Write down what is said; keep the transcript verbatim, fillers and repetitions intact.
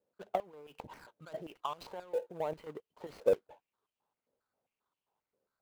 awake, but he also wanted to sleep.